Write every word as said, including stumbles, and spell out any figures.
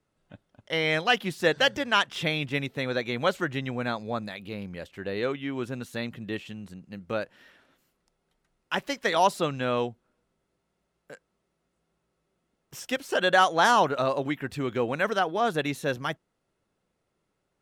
And like you said, that did not change anything with that game. West Virginia went out and won that game yesterday. O U was in the same conditions, and, and but I think they also know uh, – Skip said it out loud a, a week or two ago, whenever that was, that he says, my